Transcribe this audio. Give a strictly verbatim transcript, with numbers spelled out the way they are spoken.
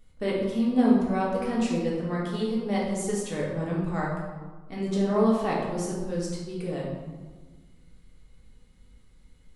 but it became known throughout the country that the Marquis had met his sister at Rudham Park, and the general effect was supposed to be good.